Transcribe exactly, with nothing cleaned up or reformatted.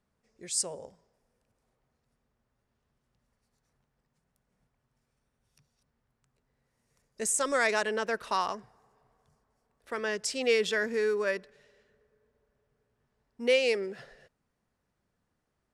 your soul. This summer, I got another call from a teenager who would name